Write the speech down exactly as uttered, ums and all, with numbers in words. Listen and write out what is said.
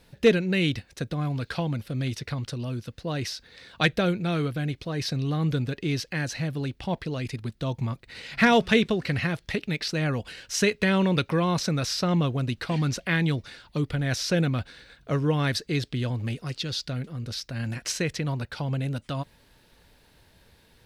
Didn't need to die on the common for me to come to loathe the place. I don't know of any place in London that is as heavily populated with dog muck. How people can have picnics there or sit down on the grass in the summer when the Common's annual open-air cinema arrives is beyond me. I just don't understand that. Sitting on the Common in the dark.